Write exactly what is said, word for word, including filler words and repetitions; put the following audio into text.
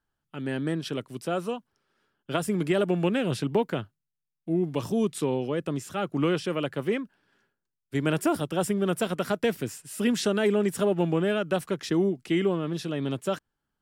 המאמן של הקבוצה הזו, רסינג מגיע לבומבונרה של בוקה, הוא בחוץ או רואה את המשחק, הוא לא יושב על הקווים, והיא מנצחת, רסינג מנצחת אחת אפס, עשרים שנה היא לא ניצחה בבומבונרה, דווקא כשהוא כאילו המאמן שלה היא מנצחת,